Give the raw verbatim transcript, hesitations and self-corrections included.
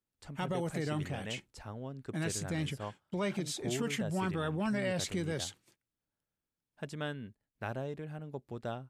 How about what they don't catch? And that's the danger. Blake, it's, it's Richard Weinberg. I want to ask you this. 하지만 나라 일을 하는 것보다